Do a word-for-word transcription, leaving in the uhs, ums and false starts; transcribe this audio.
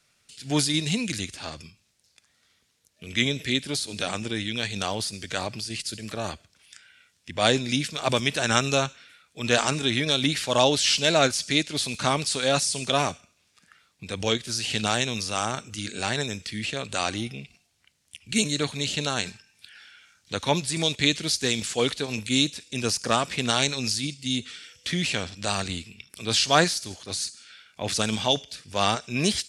wo sie ihn hingelegt haben. Nun gingen Petrus und der andere Jünger hinaus und begaben sich zu dem Grab. Die beiden liefen aber miteinander, und der andere Jünger lief voraus schneller als Petrus und kam zuerst zum Grab. Und er beugte sich hinein und sah die leinenen Tücher daliegen, ging jedoch nicht hinein. Da kommt Simon Petrus, der ihm folgte, und geht in das Grab hinein und sieht die Tücher daliegen. Und das Schweißtuch, das auf seinem Haupt war, nicht